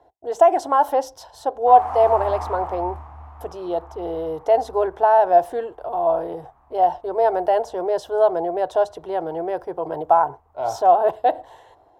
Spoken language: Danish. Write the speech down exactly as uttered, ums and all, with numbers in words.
Hvis der ikke er så meget fest, så bruger damerne heller ikke så mange penge. Fordi at øh, dansegulvet plejer at være fyldt, og øh, ja, jo mere man danser, jo mere sveder man, jo mere tørstig bliver man, jo mere køber man i baren. Ja. Så, øh,